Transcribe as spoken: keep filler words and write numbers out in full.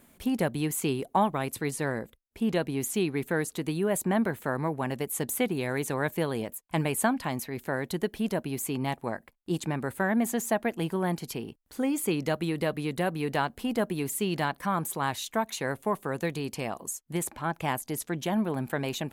P W C, all rights reserved. P W C refers to the U S member firm or one of its subsidiaries or affiliates, and may sometimes refer to the P W C network. Each member firm is a separate legal entity. Please see w w w dot p w c dot com slash structure for further details. This podcast is for general information